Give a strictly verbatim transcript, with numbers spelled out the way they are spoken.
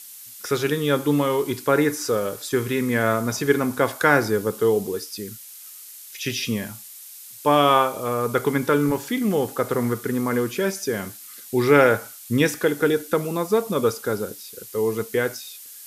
К сожалению, я думаю, и творится все время на Северном Кавказе в этой области, в Чечне. По э, документальному фильму, в котором вы принимали участие, уже несколько лет тому назад, надо сказать, это уже пять